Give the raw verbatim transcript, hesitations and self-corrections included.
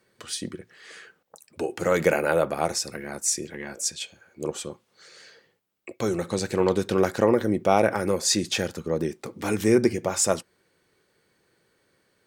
possibile. Boh, però è Granada-Barça, ragazzi, ragazze, cioè, non lo so. Poi una cosa che non ho detto nella cronaca mi pare, ah no, sì, certo che l'ho detto, Valverde che passa al